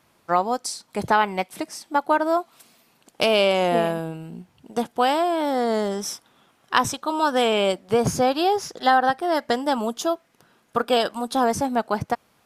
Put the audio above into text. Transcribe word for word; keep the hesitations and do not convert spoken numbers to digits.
Robots, que estaba en Netflix, me acuerdo. Sí. Eh, después, así como de, de series, la verdad que depende mucho, porque muchas veces me cuesta